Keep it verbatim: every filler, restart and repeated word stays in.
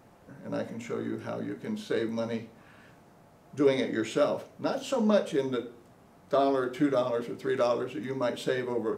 And I can show you how you can save money doing it yourself. Not so much in the dollar, two dollars, or three dollars that you might save over